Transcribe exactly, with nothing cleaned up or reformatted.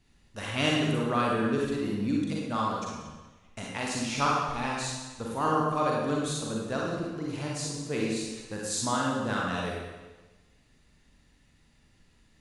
The hand of the rider lifted in mute acknowledgement, and as he shot past, the farmer caught a glimpse of a delicately handsome face that smiled down at him.